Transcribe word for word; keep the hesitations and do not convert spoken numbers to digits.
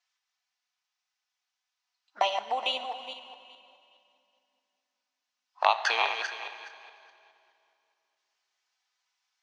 Bánh budin. 마크